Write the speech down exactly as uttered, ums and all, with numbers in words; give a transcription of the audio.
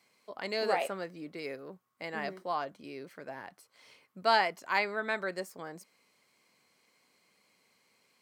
I know that right. some of you do, and mm-hmm. I applaud you for that. But I remember this one.